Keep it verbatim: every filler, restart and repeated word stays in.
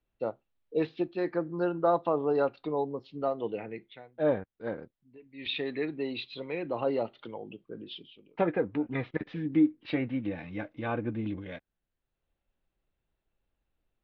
Ya, estetiğe kadınların daha fazla yatkın olmasından dolayı hani kendi Evet, evet. bir şeyleri değiştirmeye daha yatkın oldukları için söylüyorum. Tabii tabii bu mesnetsiz bir şey değil yani. Ya- yargı değil bu yani.